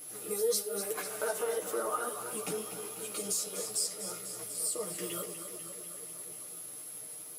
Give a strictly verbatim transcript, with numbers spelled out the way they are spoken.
Here's this music. I've had it for a while. You can, you can see it's uh, sort of beat up.